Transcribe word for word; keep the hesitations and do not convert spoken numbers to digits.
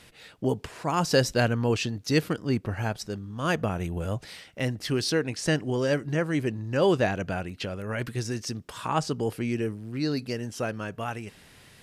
will process that emotion differently perhaps than my body will, and to a certain extent we'll ever, never even know that about each other, right? Because it's impossible for you to really get inside my body